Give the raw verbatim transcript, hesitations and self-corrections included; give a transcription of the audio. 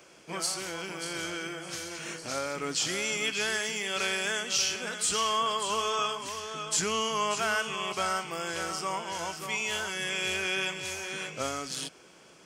هرچی غیر عشق تو تو قلبم اضافیه از